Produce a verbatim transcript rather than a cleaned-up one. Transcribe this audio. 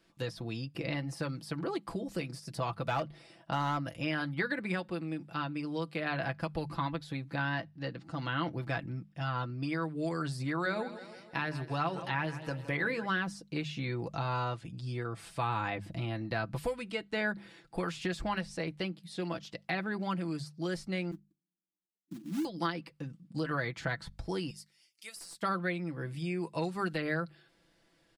this week, and some some really cool things to talk about. Um, and you're going to be helping me, uh, me look at a couple of comics we've got that have come out. We've got uh, Mirror War Zero, as well as the very last issue of Year Five. And uh, before we get there, of course, just want to say thank you so much to everyone who is listening. If you like Literary Treks, please give us a star rating and review over there